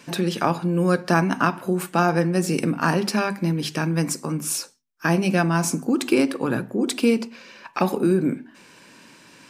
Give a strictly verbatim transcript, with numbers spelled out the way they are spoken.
Natürlich auch nur dann abrufbar, wenn wir sie im Alltag, nämlich dann, wenn es uns einigermaßen gut geht oder gut geht, auch üben.